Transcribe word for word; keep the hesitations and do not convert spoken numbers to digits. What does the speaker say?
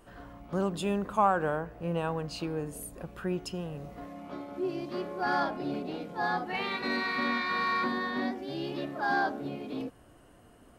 Little June Carter, you know, when she was a preteen. Beautiful, beautiful brown eyes, beautiful, beautiful.